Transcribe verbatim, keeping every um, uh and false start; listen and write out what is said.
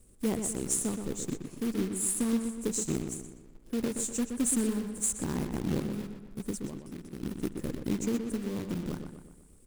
Yet so selfish and hating selfishness, he would have struck the sun out of the sky that morning with his walking cane if he could and draped the world in black.